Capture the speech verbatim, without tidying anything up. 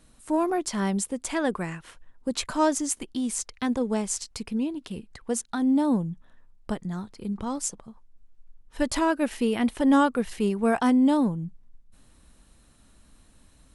Former times the telegraph, which causes the East and the West to communicate, was unknown, but not impossible. Photography and phonography were unknown,